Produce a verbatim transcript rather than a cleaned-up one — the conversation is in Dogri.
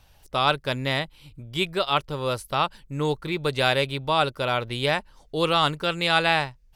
रफ्तार कन्नै गिग अर्थव्यवस्था नौकरी बजारै गी ब्हाल करा 'रदी ऐ, ओह् र्‌हान करने आह्‌ला ऐ।